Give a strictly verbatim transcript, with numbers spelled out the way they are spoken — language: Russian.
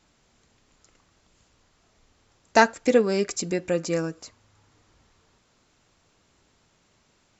так впервые к тебе проделать